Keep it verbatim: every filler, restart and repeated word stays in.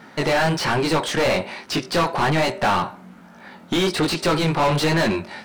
대한 장기 적출에 직접 관여했다. 이 조직적인 범죄는